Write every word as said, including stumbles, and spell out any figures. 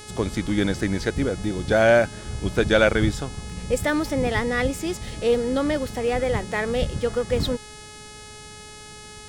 constituyen esta iniciativa. Digo, ya usted ya la revisó. Estamos en el análisis, eh, no me gustaría adelantarme, yo creo que es un